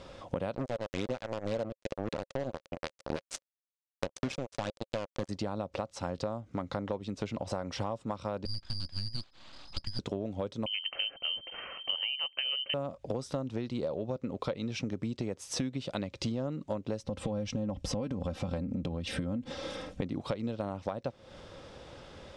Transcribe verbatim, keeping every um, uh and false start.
Und er hat in seiner Rede einmal mehr damit gedroht, Atomwaffen einzusetzen. Der zwischenzeitliche präsidialer Platzhalter, man kann glaube ich inzwischen auch sagen Scharfmacher, Dmitri Medvedev, hat diese Drohung heute noch. Russland will die eroberten ukrainischen Gebiete jetzt zügig annektieren und lässt dort vorher schnell noch Pseudo-Referenden durchführen. Wenn die Ukraine danach weiter